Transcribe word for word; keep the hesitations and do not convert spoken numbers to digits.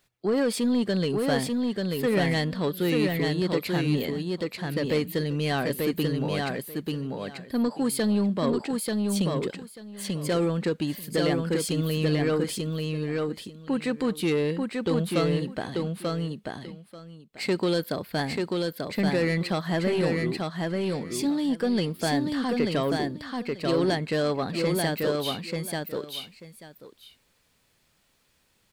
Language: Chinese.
唯有心力跟灵魂，自然然陶醉于昨夜的缠绵，在被子里面耳丝并磨着，他们互相拥抱着，亲着，交融着彼此的两颗心灵与肉体，不知不觉，东方已白，吃过了早饭，趁着人潮还未涌入，心力跟灵饭踏着朝露，游览着往山下走去。